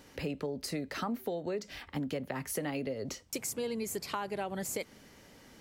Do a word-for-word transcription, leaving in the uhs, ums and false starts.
people to come forward and get vaccinated. Six million is the target I want to set.